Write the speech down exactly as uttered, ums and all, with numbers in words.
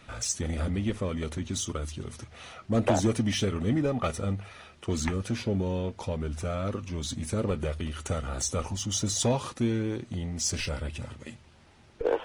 هست، یعنی همه فعالیتایی که صورت گرفته. من توضیحات بیشتر رو نمیدم، قطعا توضیحات شما کاملتر، جزئی‌تر و دقیق‌تر هست در خصوص ساخت این سه شهرک اربعین.